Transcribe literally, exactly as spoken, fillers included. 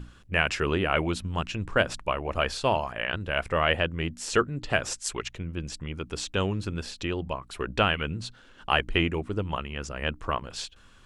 Naturally, I was much impressed by what I saw, and after I had made certain tests which convinced me that the stones in the steel box were diamonds, I paid over the money as I had promised.